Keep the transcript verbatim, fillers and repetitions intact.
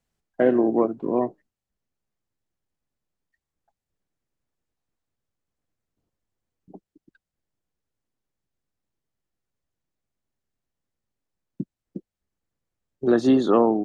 حلو برضو اه. لذيذ اه.